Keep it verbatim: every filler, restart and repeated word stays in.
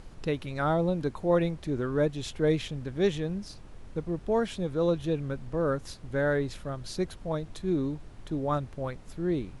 Taking Ireland according to the registration divisions, the proportion of illegitimate births varies from six point two to one point three.